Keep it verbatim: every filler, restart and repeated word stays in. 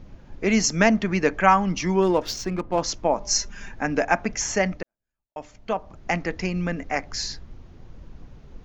It is meant to be the crown jewel of Singapore sports and the epicenter of top entertainment acts.